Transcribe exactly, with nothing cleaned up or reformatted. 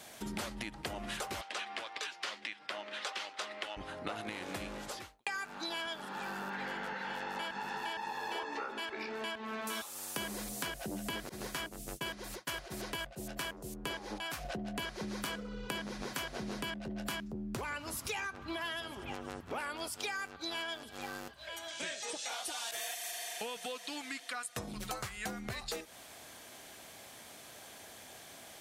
Bate toma, bate, bate, bate toma, toma, toma, nas neném. Vamos Scatman, vamos Scatman. Eu vou dormir cascudo da minha mente.